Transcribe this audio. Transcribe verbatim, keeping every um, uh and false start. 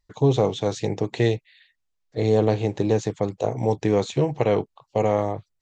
cosa. O sea, siento que eh, a la gente le hace falta motivación para, para